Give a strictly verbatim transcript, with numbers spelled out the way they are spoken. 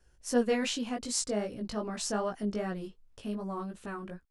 So there she had to stay until Marcella and Daddy came along and found her.